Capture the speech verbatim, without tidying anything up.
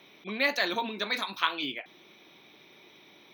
มึงแน่ใจหรือว่ามึงจะไม่ทำพังอีกอ่ะ